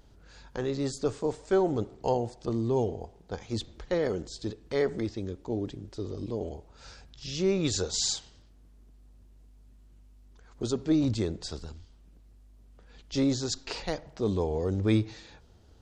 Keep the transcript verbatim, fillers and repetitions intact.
And it is the fulfillment of the law, that his parents did everything according to the law. Jesus was obedient to them. Jesus kept the law, and we